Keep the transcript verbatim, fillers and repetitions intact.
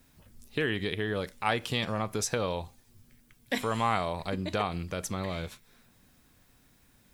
Here you get here, you're like, I can't run up this hill for a mile. I'm done. That's my life.